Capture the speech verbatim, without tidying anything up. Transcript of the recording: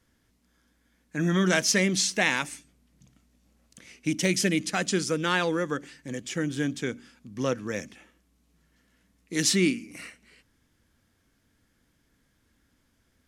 And remember that same staff, he takes and he touches the Nile River and it turns into blood red. You see,